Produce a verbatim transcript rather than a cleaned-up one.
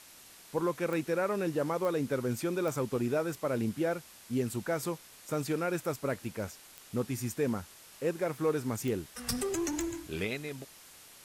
por lo que reiteraron el llamado a la intervención de las autoridades para limpiar y, en su caso, sancionar estas prácticas. Notisistema, Edgar Flores Maciel.